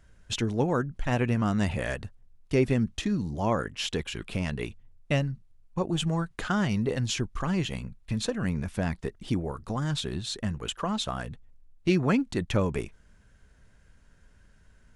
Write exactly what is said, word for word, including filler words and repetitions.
Mister Lord patted him on the head, gave him two large sticks of candy, and what was more kind and surprising, considering the fact that he wore glasses and was cross-eyed, he winked at Toby.